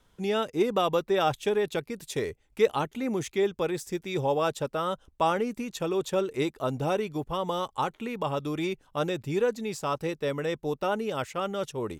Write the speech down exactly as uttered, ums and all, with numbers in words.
કન્યા એ બાબતે આશ્ચર્યચકિત છે કે આટલી મુશ્કેલ પરિસ્થિતિ હોવા છતાં પાણીથી છલોછલ એક અંધારી ગુફામાં આટલી બહાદુરી અને ધીરજની સાથે તેમણે પોતાની આશા ન છોડી.